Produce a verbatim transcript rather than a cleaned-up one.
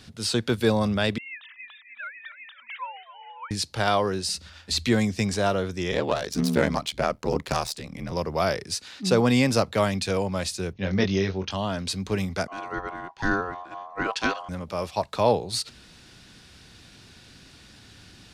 The supervillain maybe his power is spewing things out over the airways. It's very much about broadcasting in a lot of ways. Mm. So when he ends up going to almost a, you know, medieval times and putting back them above hot coals,